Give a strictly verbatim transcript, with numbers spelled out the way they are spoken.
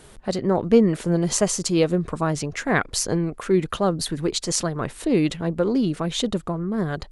Had it not been for the necessity of improvising traps and crude clubs with which to slay my food, I believe I should have gone mad.